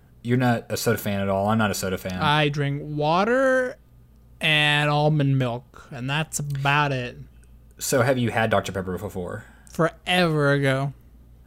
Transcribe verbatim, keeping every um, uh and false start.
You're not a soda fan at all. I'm not a soda fan. I drink water and almond milk, and that's about it. So have you had Doctor Pepper before? Forever ago.